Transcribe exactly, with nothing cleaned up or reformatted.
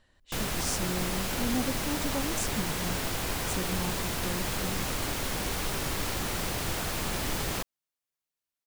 She was sorry I never thought of asking her, said Margaret dolefully.